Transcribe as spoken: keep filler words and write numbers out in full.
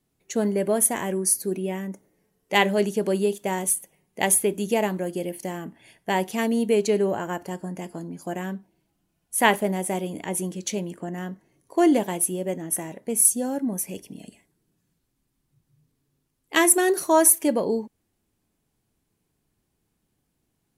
چون لباس عروس توریند، در حالی که با یک دست دست دیگرم را گرفتم و کمی به جلو و عقب تکان تکان می‌خورم، صرف نظر این از اینکه چه می‌کنم، کل قضیه به نظر بسیار مضحک می‌آید. از من خواست که با او